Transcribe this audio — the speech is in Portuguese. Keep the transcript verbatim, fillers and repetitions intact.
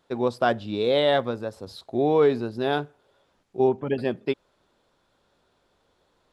você gostar de ervas, essas coisas, né? Ou, por exemplo, tem